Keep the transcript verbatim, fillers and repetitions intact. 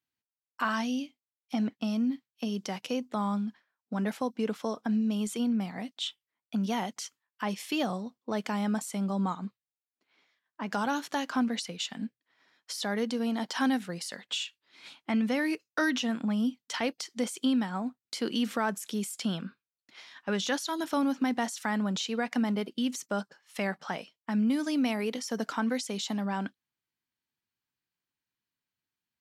I am in a decade-long, wonderful, beautiful, amazing marriage, and yet I feel like I am a single mom. I got off that conversation, started doing a ton of research, and very urgently typed this email to Eve Rodsky's team. I was just on the phone with my best friend when she recommended Eve's book, Fair Play. I'm newly married, so the conversation around